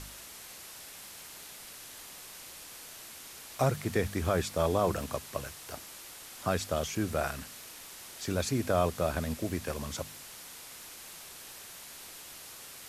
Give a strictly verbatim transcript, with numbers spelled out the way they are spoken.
Arkkitehti haistaa laudankappaletta. Haistaa syvään, sillä siitä alkaa hänen kuvitelmansa